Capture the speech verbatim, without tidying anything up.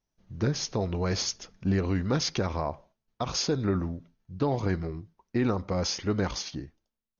D'est en ouest, les rues Mascara, Arsène-le-Loup, Damrémont et l'impasse Le Mercier.